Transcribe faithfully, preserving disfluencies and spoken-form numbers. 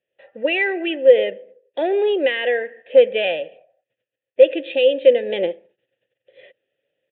where we live only matter today. They could change in a minute.